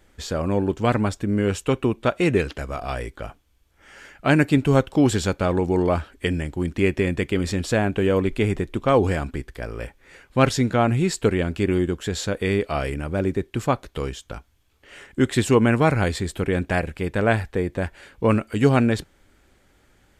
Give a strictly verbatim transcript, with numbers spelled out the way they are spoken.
Se on ollut varmasti myös totuutta edeltävä aika. Ainakin tuhatkuusisataaluvulla, ennen kuin tieteen tekemisen sääntöjä oli kehitetty kauhean pitkälle, varsinkaan historiankirjoituksessa ei aina välitetty faktoista. Yksi Suomen varhaishistorian tärkeitä lähteitä on Johannes